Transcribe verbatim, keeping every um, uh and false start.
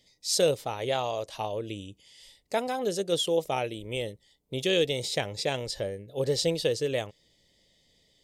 设法要逃离。刚刚的这个说法里面，你就有点想象成我的薪水是两